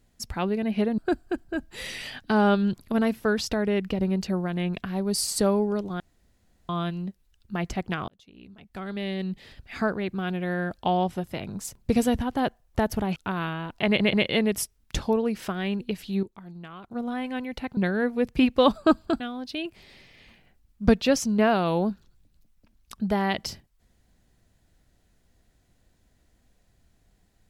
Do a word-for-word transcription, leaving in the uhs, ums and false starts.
It's probably going to hit him. um, when I first started getting into running, I was so reliant on my technology, my Garmin, my heart rate monitor, all the things, because I thought that that's what I, uh, and, and, and, and it's totally fine if you are not relying on your tech nerve with people technology, but just know that